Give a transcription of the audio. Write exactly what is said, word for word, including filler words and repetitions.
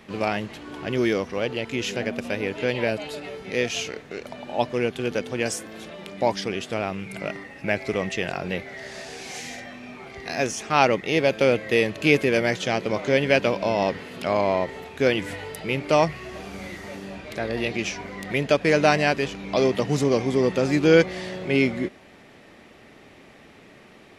Ványt, a New Yorkról egy ilyen kis fekete-fehér könyvet, és akkor jött ötlet, hogy ezt Paksol is talán meg tudom csinálni. Ez három éve történt, két éve megcsináltam a könyvet, a, a, a könyv minta, tehát egy ilyen kis mintapéldányát, és azóta húzódott, húzódott az idő, míg